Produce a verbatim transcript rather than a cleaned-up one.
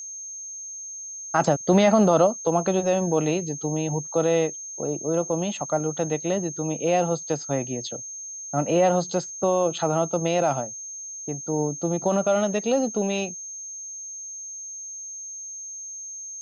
আচ্ছা, তুমি এখন ধরো, তোমাকে যদি আমি বলি যে তুমি হুট করে ওই ওই রকমই সকালে উঠে দেখলে যে তুমি এয়ার হোস্টেস হয়ে গিয়েছো। কারণ এয়ার হোস্টেস তো সাধারণত মেয়েরা হয়, কিন্তু তুমি কোনো কারণে দেখলে যে তুমি